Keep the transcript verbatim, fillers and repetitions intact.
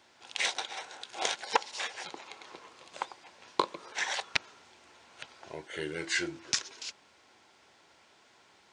Okay, that should